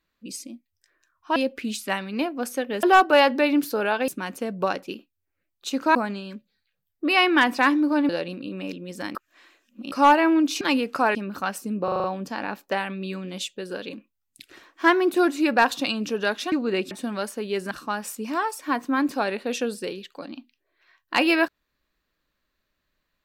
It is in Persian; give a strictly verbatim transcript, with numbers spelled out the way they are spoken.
بیسین. های پیش زمینه واسه قسمت. حالا باید بریم سراغ قسمت بادی. چیکار کنیم؟ بیایم مطرح میکنیم داریم ایمیل میزنیم. کارمون چی؟ اگه کاری که میخواستیم با اون طرف در میونش بذاریم. همینطور توی بخش اینتروداکشن بوده که چون واسه یه زن خاصی هست حتما تاریخش رو ذکر کنین. اگه بخ...